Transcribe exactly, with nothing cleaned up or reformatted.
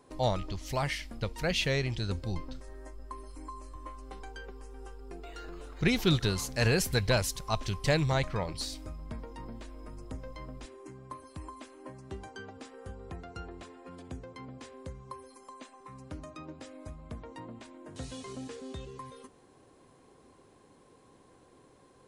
on to flush the fresh air into the booth. Pre-filters arrest the dust up to ten microns.